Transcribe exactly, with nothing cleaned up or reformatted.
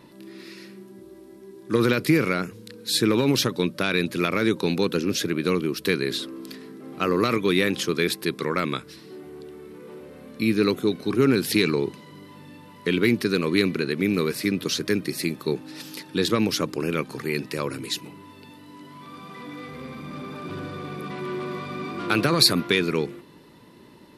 Lo de la Tierra se lo vamos a contar entre la radio con botas y un servidor de ustedes a lo largo y ancho de este programa. Y de lo que ocurrió en el cielo el veinte de noviembre de mil novecientos setenta y cinco les vamos a poner al corriente ahora mismo. Andaba San Pedro